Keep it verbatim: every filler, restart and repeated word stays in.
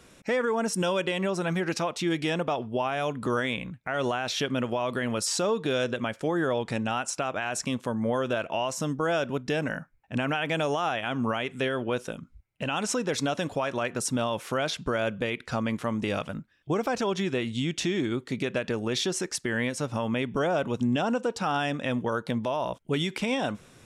Hey everyone, it's Noah Daniels, and I'm here to talk to you again about Wild Grain. Our last shipment of Wild Grain was so good that my four-year-old cannot stop asking for more of that awesome bread with dinner. And I'm not gonna lie, I'm right there with him. And honestly, there's nothing quite like the smell of fresh bread baked coming from the oven. What if I told you that you too could get that delicious experience of homemade bread with none of the time and work involved? Well, you can.